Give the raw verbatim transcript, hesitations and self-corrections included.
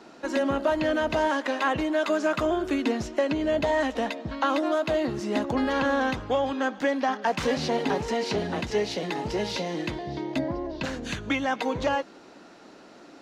Sema panya na paka, alina kosa confidence, enina data, au mapenzi hakuna. Wa unapenda attention, attention, attention, attention, bila kujali.